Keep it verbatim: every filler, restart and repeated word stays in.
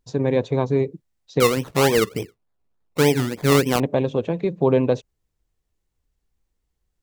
से मेरी अच्छी खासी सेविंग्स हो गई थी। तो मुझे मैंने पहले सोचा कि फूड इंडस्ट्री